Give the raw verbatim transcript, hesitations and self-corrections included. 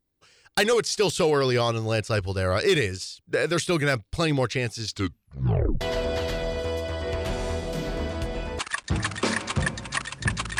I know it's still so early on in the Lance Leipold era. It is. They're still going to have plenty more chances to...